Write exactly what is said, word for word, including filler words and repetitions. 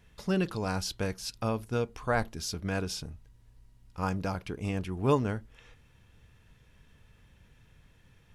clinical aspects of the practice of medicine. I'm Doctor Andrew Wilner.